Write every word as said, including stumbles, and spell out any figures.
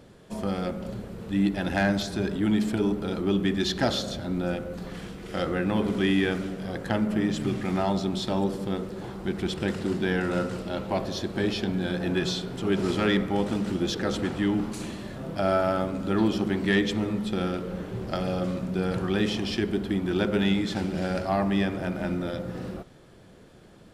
Uh, the enhanced uh, UNIFIL uh, will be discussed, and uh, uh, where notably uh, uh, countries will pronounce themselves uh, with respect to their uh, uh, participation uh, in this. So it was very important to discuss with you um, the rules of engagement, uh, um, the relationship between the Lebanese and uh, army and, and, and uh,